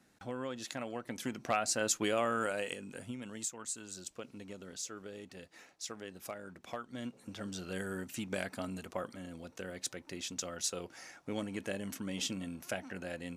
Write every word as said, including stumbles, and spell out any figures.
We're really just kind of working through the process. We are, uh, Human Resources is putting together a survey to survey the fire department in terms of their feedback on the department and what their expectations are. So we want to get that information and factor that in